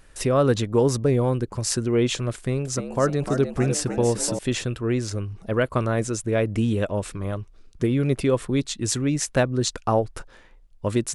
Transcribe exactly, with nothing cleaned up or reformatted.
Theology goes beyond the consideration of things according to the principle of sufficient reason and recognizes the idea of man, the unity of which is re-established out of its